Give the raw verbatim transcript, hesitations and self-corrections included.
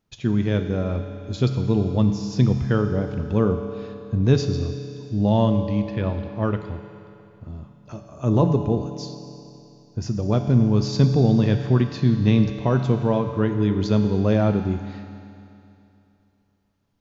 Last year we had, uh, it's just a little one single paragraph and a blurb, and this is a long, detailed article. Uh, I love the bullets. They said the weapon was simple, only had forty-two named parts overall, greatly resembled the layout of the